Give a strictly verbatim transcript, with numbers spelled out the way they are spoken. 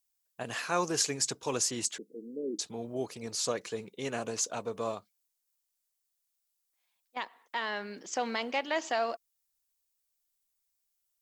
and how this links to policies to promote more walking and cycling in Addis Ababa. Yeah, um, so Mengedle, so